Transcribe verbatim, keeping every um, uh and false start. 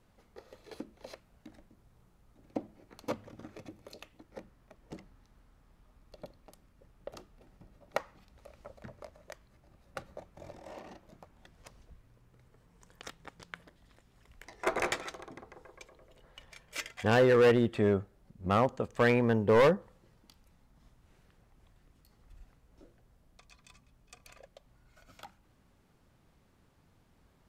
Now you're ready to mount the frame and door.